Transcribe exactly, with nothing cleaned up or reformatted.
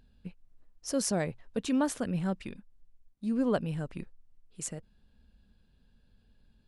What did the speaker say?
So sorry, but you must let me help you. You will let me help you, he said.